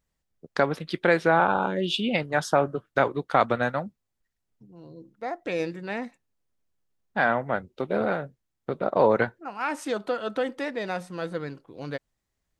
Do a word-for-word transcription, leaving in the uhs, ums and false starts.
O cabo tem que prezar a higiene, a saúde do, da- do cabo, né? Não? Hum, Depende, né? Não, mano, toda, toda hora. Não, assim, eu tô, eu tô entendendo assim mais ou menos onde é.